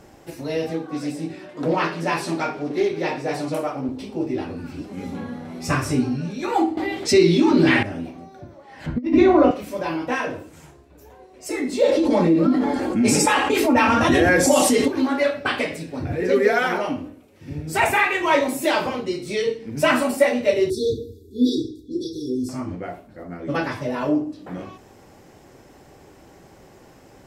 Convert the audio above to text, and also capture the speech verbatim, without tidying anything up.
frère que ceci une accusation qu'a porté puis accusation ça pas comme qui côté la vérité ça c'est yon c'est yon là mais il y a l'autre qui est fondamental c'est Dieu qui connaît nous et c'est ça qui est fondamental de forcer tout le monde un paquet de points ça ça que voyons servant de Dieu ça sont serviteurs de Dieu oui il est ensemble on va pas faire la route non